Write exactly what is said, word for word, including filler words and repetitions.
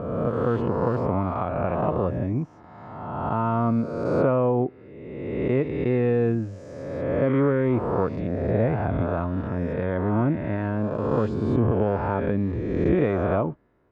first or on a couple of things. Um, so it is February fourteenth today. Happy Valentine's Day, everyone. And of course, the Super Bowl happened two days ago.